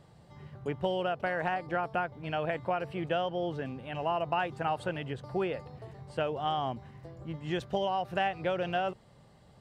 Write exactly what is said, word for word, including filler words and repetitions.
We pulled up there, Hack dropped, you know, had quite a few doubles and, and a lot of bites, and all of a sudden it just quit. So um, you just pull off of that and go to another.